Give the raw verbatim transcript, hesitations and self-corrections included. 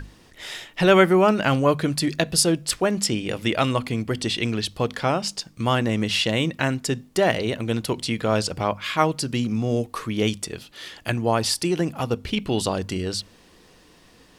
Hello everyone and welcome to episode twenty of the Unlocking British English podcast. My name is Shane and today I'm going to talk to you guys about how to be more creative and why stealing other people's ideas